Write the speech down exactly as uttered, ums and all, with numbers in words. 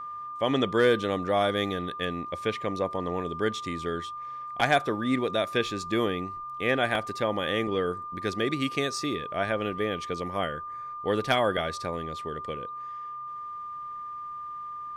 If I'm in the bridge and I'm driving and, and a fish comes up on the, one of the bridge teasers, I have to read what that fish is doing, and I have to tell my angler, because maybe he can't see it. I have an advantage because I'm higher, or the tower guy's telling us where to put it.